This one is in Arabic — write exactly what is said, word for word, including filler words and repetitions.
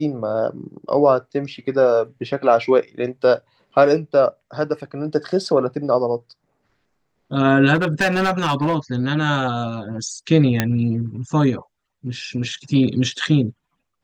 ما اوعى تمشي كده بشكل عشوائي، لان انت هل انت هدفك ان انت تخس ولا تبني عضلات؟ آه، الهدف بتاعي ان انا ابني عضلات، لان انا سكيني يعني رفيع، مش مش كتير، مش تخين.